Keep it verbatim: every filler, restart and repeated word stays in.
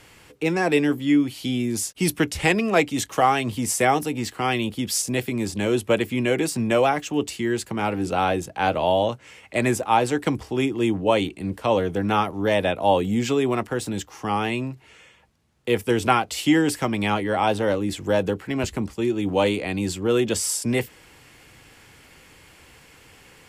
In that interview, he's he's pretending like he's crying. He sounds like he's crying. He keeps sniffing his nose. But if you notice, no actual tears come out of his eyes at all. And his eyes are completely white in color. They're not red at all. Usually when a person is crying, if there's not tears coming out, your eyes are at least red. They're pretty much completely white. And he's really just sniffing.